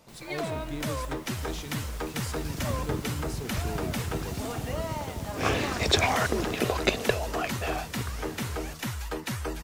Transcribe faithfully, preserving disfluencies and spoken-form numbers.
So also give us the position, kissing, and mistletoe. It's hard when you look into them like that.